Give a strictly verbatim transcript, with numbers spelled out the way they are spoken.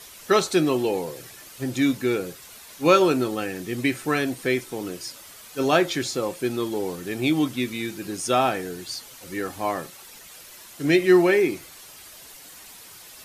Trust in the Lord, and do good. Dwell in the land, and befriend faithfulness. Delight yourself in the Lord, and he will give you the desires of your heart. Commit your way